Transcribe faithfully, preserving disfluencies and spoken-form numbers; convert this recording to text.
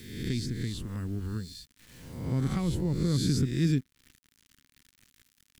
face to face with my Wolverines. Uh, the college football playoff system isn't